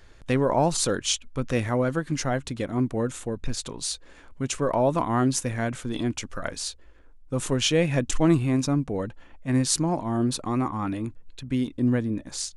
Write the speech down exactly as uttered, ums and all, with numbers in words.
They were all searched, but they however contrived to get on board four pistols, which were all the arms they had for the enterprise. The Forget had twenty hands on board, and his small arms on the awning to be in readiness.